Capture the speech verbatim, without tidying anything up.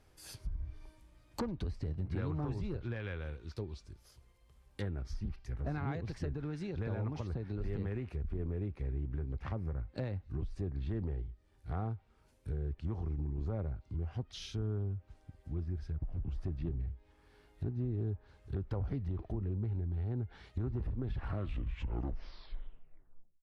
كنت استاذ انت اليوم وزير. لا لا لا تو استاذ. انا صيفتي انا عيطت لك سيد الوزير. لا لا مش سيد الاستاذ. في امريكا في امريكا هذه بلاد متحضره. ايه الاستاذ الجامعي ها آه كي يخرج من الوزاره ما يحطش آه وزير سابق، يحط استاذ جامعي. هذه آه التوحيد يقول المهنه مهنه، يا ودي ما فماش حاجه شرف.